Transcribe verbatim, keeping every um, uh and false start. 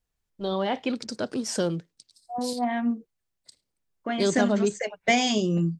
Não é aquilo que tu tá pensando. É, Eu conhecendo tava me... você bem,